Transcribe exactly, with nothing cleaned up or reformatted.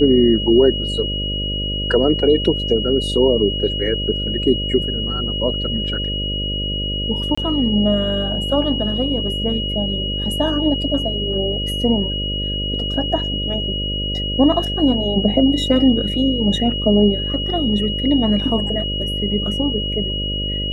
جواك بالظبط. كمان طريقته في استخدام الصور والتشبيهات بتخليكي تشوفي المعنى بأكتر من شكل. وخصوصا آه، الصور البلاغية بالذات يعني بحسها عاملة كده زي السينما، بتتفتح في دماغي. وانا اصلا يعني بحب الشعر اللي بيبقى فيه مشاعر قوية، حتى لو مش بيتكلم عن الحب، لا بس بيبقى صادق كده.